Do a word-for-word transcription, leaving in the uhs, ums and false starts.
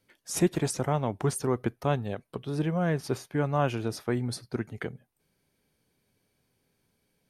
Сеть ресторанов быстрого питания подозревается в шпионаже за своими сотрудниками.